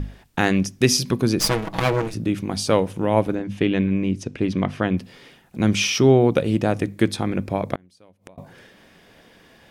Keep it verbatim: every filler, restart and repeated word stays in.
And this is because it's something I wanted to do for myself rather than feeling the need to please my friend. And I'm sure that he'd had a good time in the park by himself. But